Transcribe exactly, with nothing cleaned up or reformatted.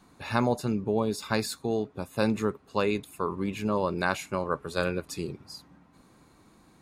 Hamilton Boys High School, Petherick played for regional and national representative teams.